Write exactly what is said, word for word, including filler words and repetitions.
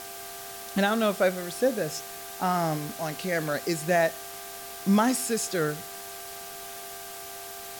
and I don't know if I've ever said this um, on camera, is that my sister